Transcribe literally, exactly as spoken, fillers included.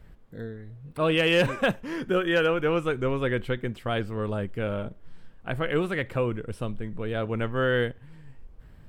Or oh yeah, yeah, there, yeah. There, there was like there was like a trick in Tribes where like uh, I forgot, it was like a code or something. But yeah, whenever